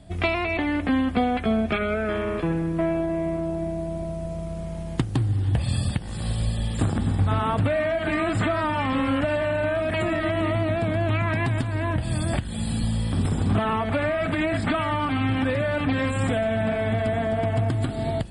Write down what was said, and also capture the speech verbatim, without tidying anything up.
My baby's gone.